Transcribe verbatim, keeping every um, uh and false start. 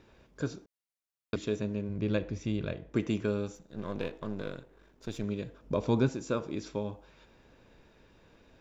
cause pictures and then they like to see like pretty girls and all that on the social media but for girls itself is for